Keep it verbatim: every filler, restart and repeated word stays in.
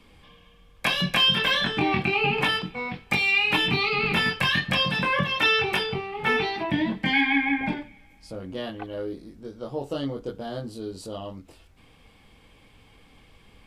So again, you know, the, the whole thing with the bends is um,